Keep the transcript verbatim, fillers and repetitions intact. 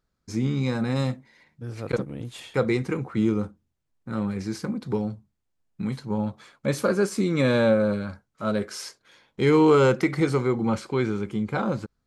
cozinha, né? Fica, Exatamente. fica bem tranquilo. Não, mas isso é muito bom, muito bom. Mas faz assim, eh, Alex, eu eh, tenho que resolver algumas coisas aqui em casa.